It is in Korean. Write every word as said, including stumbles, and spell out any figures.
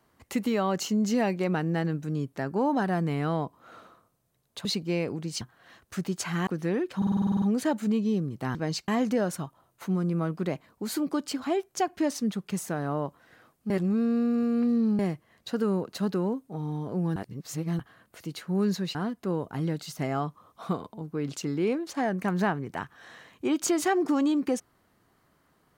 드디어 진지하게 만나는 분이 있다고 말하네요. 조식에 우리 집 부디 자구들 경사 분위기입니다. 집안식 잘 되어서 부모님 얼굴에 웃음꽃이 활짝 피었으면 좋겠어요. 네, 음, 네, 저도 저도 어, 응원하세요. 부디 좋은 소식 또 알려주세요. 오구일칠 님 사연 감사합니다. 일칠삼구 님께서